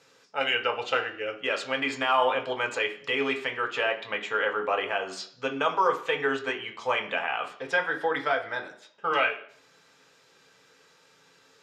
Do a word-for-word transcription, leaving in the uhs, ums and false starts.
I need to double check again. Yes, Wendy's now implements a daily finger check to make sure everybody has the number of fingers that you claim to have. It's every forty-five minutes. Right.